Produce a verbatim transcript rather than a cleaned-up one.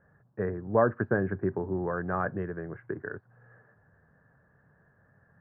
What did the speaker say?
a large percentage of people who are not native English speakers.